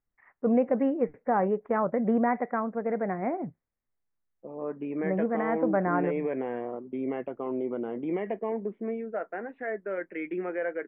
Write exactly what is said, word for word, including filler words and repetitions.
तुमने कभी इसका ये क्या होता है डीमैट अकाउंट वगैरह बनाया है? डीमैट नहीं बनाया तो अकाउंट बना लो। नहीं बनाया, डीमैट अकाउंट नहीं बनाया। डीमैट अकाउंट उसमें यूज आता है ना शायद, ट्रेडिंग वगैरह